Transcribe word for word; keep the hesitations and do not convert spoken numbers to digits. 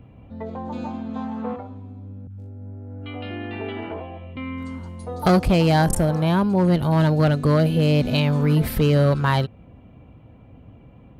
Okay, y'all, so now moving on, I'm going to go ahead and refill my